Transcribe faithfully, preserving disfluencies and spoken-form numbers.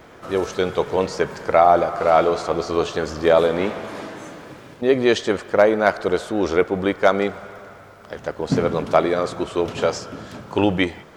kde už tento koncept kráľa, kráľovstva dostatočne vzdialený. Niekde ešte v krajinách, ktoré sú už republikami, aj v takom severnom Taliansku sú občas kluby